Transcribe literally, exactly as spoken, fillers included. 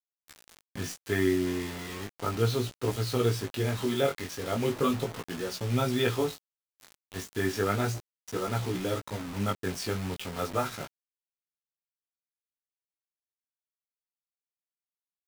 este, cuando esos profesores se quieran jubilar, que será muy pronto porque ya son más viejos, este, se van a, se van a jubilar con una pensión mucho más baja.